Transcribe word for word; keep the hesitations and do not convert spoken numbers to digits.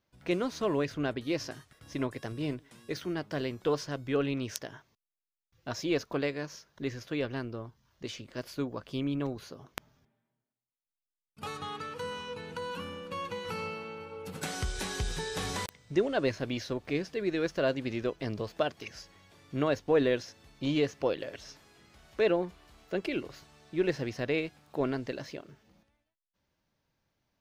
que no solo es una belleza, sino que también es una talentosa violinista. Así es, colegas, les estoy hablando de Shigatsu wa Kimi no Uso. De una vez aviso que este video estará dividido en dos partes, no spoilers y spoilers. Pero, tranquilos, yo les avisaré con antelación.